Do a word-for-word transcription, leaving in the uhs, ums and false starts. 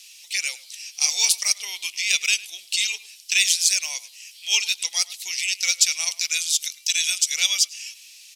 Coqueirão. Arroz prato do dia branco, um quilo, três reais e dezenove centavos. Molho de tomate fugine tradicional, trezentas gramas,